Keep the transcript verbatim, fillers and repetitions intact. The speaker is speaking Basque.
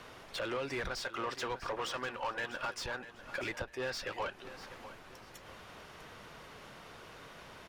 Txaloaldi errazak lortzeko proposamen honen atzean kalitatea zegoen.